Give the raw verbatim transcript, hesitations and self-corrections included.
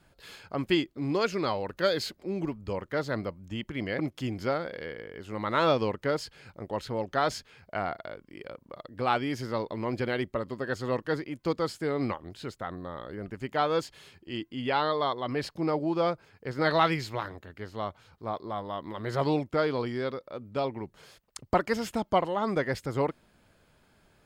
En fi, no és una orca, és un grup d'orques, hem de dir primer, quinze, eh, és una manada d'orques. En qualsevol cas, eh, Gladys és el, el nom genèric per a totes aquestes orques i totes tenen noms, estan eh, identificades, i, i ja la, la més coneguda és una Gladys blanca, que és la, la, la, la, la més adulta i la líder del grup. Per què s'està parlant d'aquestes orques?